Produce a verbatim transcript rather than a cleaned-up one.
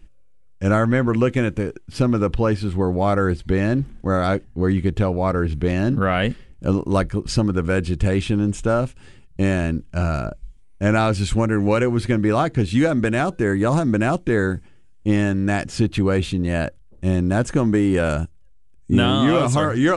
And I remember looking at the some of the places where water has been, where I where you could tell water has been, right? Like some of the vegetation and stuff, and uh, and I was just wondering what it was going to be like, because you haven't been out there, y'all haven't been out there in that situation yet, and that's going to be uh, you no, know, you're, a, you're